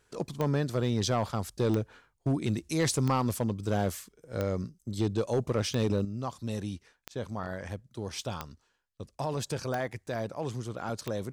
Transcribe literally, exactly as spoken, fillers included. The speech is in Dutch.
Op het moment waarin je zou gaan vertellen hoe in de eerste maanden van het bedrijf um, je de operationele nachtmerrie zeg maar hebt doorstaan. Dat alles tegelijkertijd, alles moest worden uitgeleverd.